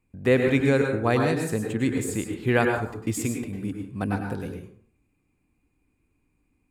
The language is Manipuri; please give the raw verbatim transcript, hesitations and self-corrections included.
ꯗꯦꯕ꯭ꯔꯤꯒꯔ ꯋꯥꯏꯜꯗꯂꯥꯏꯐ ꯁꯦꯡꯆꯨꯔꯤ ꯑꯁꯤ ꯍꯤꯔꯥꯀꯨꯗ ꯏꯁꯤꯡ ꯊꯤꯡꯕꯤ ꯃꯅꯥꯛꯇ ꯂꯩ꯫